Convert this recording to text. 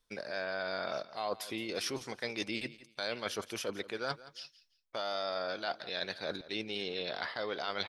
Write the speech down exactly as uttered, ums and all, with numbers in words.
آه، اقعد فيه اشوف مكان جديد، فاهم؟ ما شفتوش قبل كده. فلا يعني خليني احاول اعمل